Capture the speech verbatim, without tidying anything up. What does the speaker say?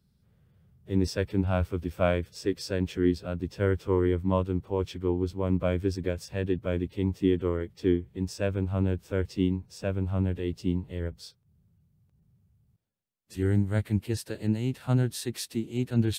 In the second half of the fifth to sixth centuries, the territory of modern Portugal was won by Visigoths headed by the King Theodoric the Second in seven hundred thirteen to seven hundred eighteen Arabs. During Reconquista in eight hundred sixty-eight under